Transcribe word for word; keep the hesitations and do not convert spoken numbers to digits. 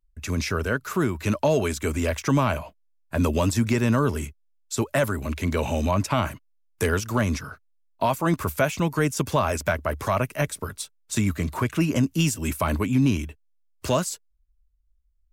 to ensure their crew can always go the extra mile, and the ones who get in early so everyone can go home on time. There's Grainger, offering professional-grade supplies backed by product experts so you can quickly and easily find what you need. Plus,